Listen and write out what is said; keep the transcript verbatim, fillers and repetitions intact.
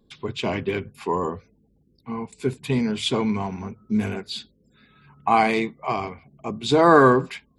which I did for oh, fifteen or so moment, minutes, I uh, observed